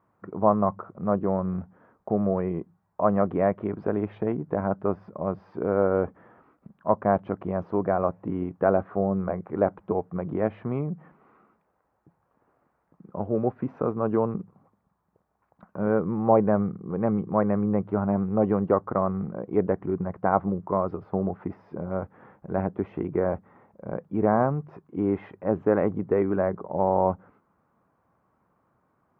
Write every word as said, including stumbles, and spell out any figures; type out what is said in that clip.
vannak nagyon komoly anyagi elképzelései, tehát az, az ö, akár csak ilyen szolgálati telefon, meg laptop, meg ilyesmi. A home office az nagyon ö, majdnem, nem majdnem mindenki, hanem nagyon gyakran érdeklődnek távmunka, azaz home office ö, lehetősége ö, iránt, és ezzel egyidejűleg a